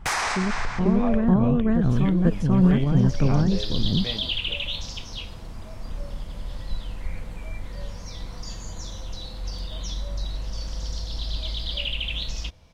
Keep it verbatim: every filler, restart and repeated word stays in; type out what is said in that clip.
All around, all around, but saw nothing of the wise woman.